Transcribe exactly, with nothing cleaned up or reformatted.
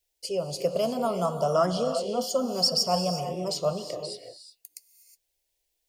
Les organitzacions que prenen el nom de lògies no són necessàriament maçòniques.